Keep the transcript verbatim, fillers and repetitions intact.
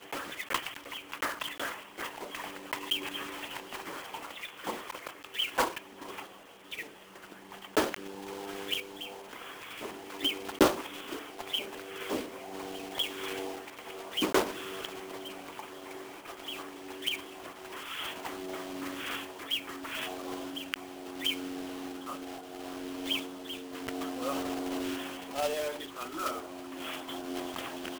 Allora,